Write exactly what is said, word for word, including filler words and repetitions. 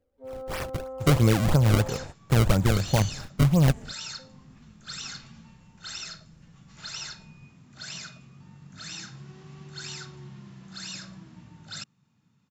为什么一上来就跟我讲这种话？然后来，